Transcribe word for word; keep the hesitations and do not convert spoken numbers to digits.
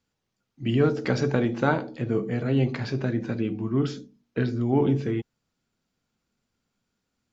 Bihotz-kazetaritza edo erraien kazetaritzari buruz ez dugu hitz egingo.